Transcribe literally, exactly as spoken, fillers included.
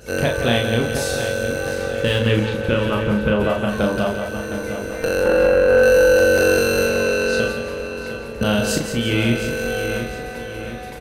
kept playing notes. Then they would just build up and build up and build up. So, uh, sixty years.